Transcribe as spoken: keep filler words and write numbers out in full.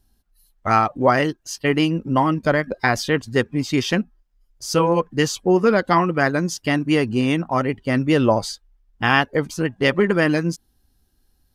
uh, while studying non-current assets depreciation. So disposal account balance can be a gain or it can be a loss. And if it's a debit balance,